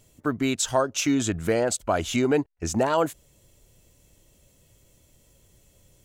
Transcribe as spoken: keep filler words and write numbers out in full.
Beats Heart Chews Advanced by Human is now in